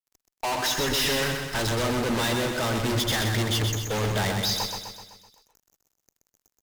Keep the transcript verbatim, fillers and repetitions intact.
Oxfordshire has won the Minor Counties Championship four times.